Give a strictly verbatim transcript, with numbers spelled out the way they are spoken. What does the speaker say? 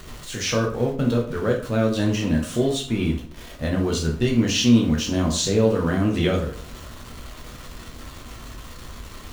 Mister Sharp opened up the Red Cloud's engine at full speed, and it was the big machine which now sailed around the other.